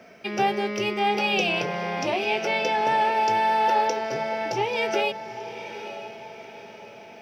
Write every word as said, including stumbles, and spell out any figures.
ಬದುಕಿದರೆ ಜಯ ಜಯ